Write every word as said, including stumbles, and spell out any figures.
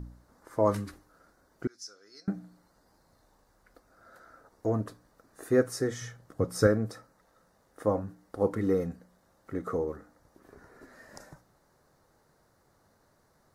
von Glycerin und vierzig Prozent vom Propylenglykol.